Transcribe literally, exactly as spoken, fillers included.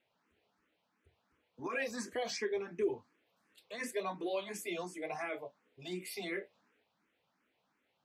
What is this pressure gonna do? It's gonna blow your seals. You're gonna have leaks here.